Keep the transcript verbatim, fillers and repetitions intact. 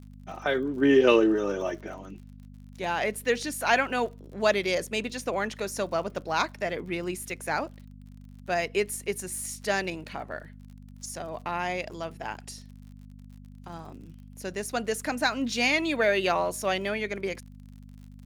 I really, really like that one. Yeah, it's there's just I don't know what it is. Maybe just the orange goes so well with the black that it really sticks out. But it's it's a stunning cover. So I love that. Um, so this one, this comes out in January, y'all. So I know you're going to be excited.